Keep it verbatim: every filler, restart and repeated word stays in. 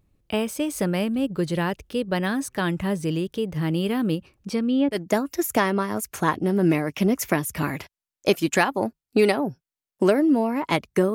ऐसे समय में गुजरात के बनासकांठा जिले के धानेरा में Jamiat The Delta SkyMiles Platinum American Express card. If you travel, you know. Learn more at go